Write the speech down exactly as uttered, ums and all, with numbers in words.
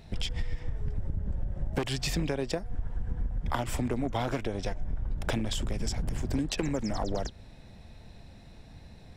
በድርጅትም ደረጃ አልፎም ደግሞ በሀገር ደረጃ ከነሱ ጋር የተሳተፉትን ጭምር ነው አዋርድ